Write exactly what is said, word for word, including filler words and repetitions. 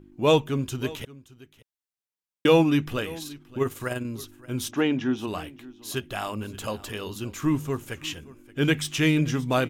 Welcome to the Welcome to the, the only place where friends and strangers alike sit down and tell tales in truth or fiction, in exchange of my